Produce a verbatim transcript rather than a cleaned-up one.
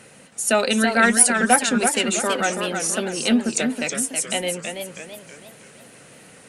So in so regards in to production, we say the short run means some of the inputs are fixed, and in